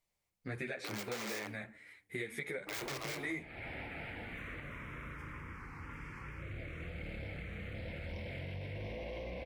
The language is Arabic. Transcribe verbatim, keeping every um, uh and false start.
ما تقلقش الموضوع ده هنا. هي الفكره هتكون كمان ليه.